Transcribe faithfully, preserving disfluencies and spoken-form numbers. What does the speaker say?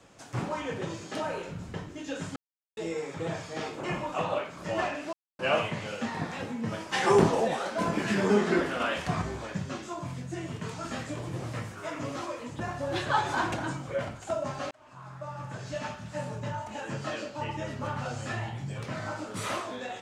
Wait a minute, quiet. You just yeah, that thing. I like quiet. Yeah, I'm good. Go, go. You can look good tonight.